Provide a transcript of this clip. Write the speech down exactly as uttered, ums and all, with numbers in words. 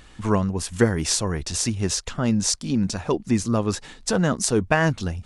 Veron was very sorry to see his kind scheme to help these lovers turn out so badly.